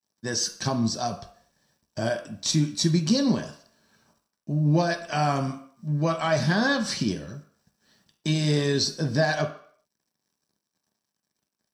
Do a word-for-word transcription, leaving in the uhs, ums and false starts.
this comes up uh, to to begin with. What um, what I have here is that a